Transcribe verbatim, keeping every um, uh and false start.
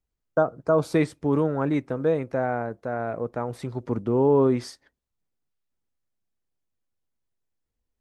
Tá, tá o seis por um ali também? Tá, tá, ou tá um cinco por dois?